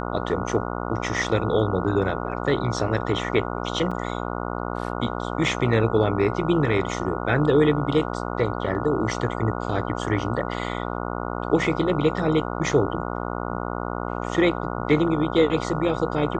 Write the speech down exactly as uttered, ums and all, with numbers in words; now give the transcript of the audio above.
atıyorum çok uçuşların olmadığı dönemlerde insanları teşvik etmek için üç bin liralık olan bileti bin liraya düşürüyor. Ben de öyle bir bilet denk geldi o üç dört günlük takip sürecinde. O şekilde bileti halletmiş oldum. Sürekli dediğim gibi gerekirse bir hafta takip